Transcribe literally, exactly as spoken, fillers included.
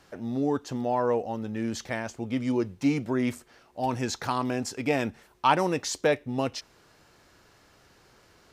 More tomorrow on the newscast. We'll give you a debrief on his comments. Again, I don't expect much